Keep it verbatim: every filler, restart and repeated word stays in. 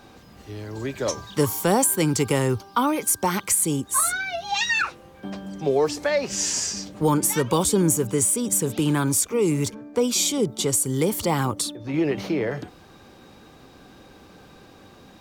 Here we go. The first thing to go are its back seats. Oh, yeah! More space. Once the bottoms of the seats have been unscrewed, they should just lift out. The unit here